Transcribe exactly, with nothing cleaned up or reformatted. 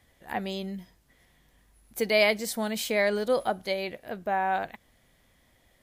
I mean, today I just want to share a little update about